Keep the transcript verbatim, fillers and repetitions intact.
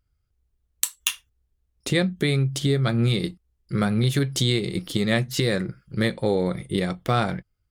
Tyen piny tye ma ngic ma ngico tye i kine acel me o i apar.